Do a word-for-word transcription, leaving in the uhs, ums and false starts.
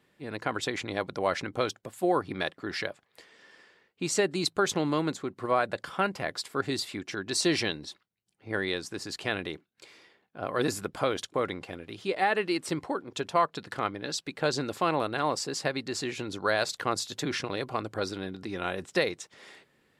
in a conversation he had with the Washington Post before he met Khrushchev. He said these personal moments would provide the context for his future decisions. Here he is. This is Kennedy. Uh, or this is the Post quoting Kennedy. He added, it's important to talk to the communists because in the final analysis, heavy decisions rest constitutionally upon the President of the United States.